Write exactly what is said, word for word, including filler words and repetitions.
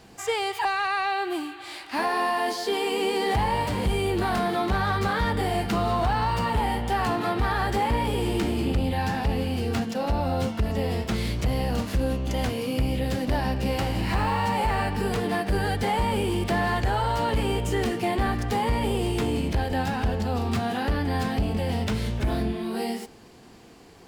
走れ今のままで壊れたままでいい未来は遠くで手を振っているだけ早くなくていいたどり着けなくていいただ止まらないで Run with